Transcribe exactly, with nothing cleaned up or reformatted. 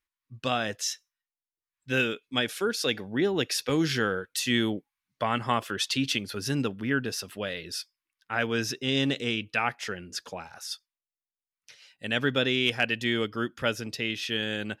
but the my first like real exposure to Bonhoeffer's teachings was in the weirdest of ways. I was in a doctrines class, and everybody had to do a group presentation